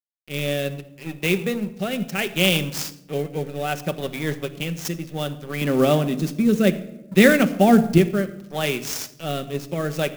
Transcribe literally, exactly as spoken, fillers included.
And they've been playing tight games over the last couple of years, but Kansas City's won three in a row, and it just feels like they're in a far different place um, as far as like